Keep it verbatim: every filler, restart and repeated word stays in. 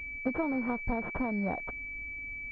It's only half past ten yet.